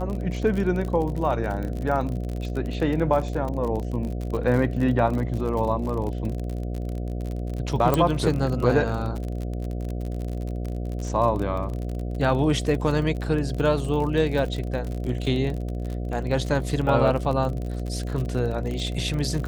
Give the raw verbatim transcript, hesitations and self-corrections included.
Üçte birini kovdular yani. Yani işte işe yeni başlayanlar olsun, emekliliğe gelmek üzere olanlar olsun. Çok berbat üzüldüm senin adına böyle... ya. Sağ ol ya. Ya bu işte ekonomik kriz biraz zorluyor gerçekten ülkeyi. Yani gerçekten firmalar evet. falan sıkıntı. Hani iş, işimizin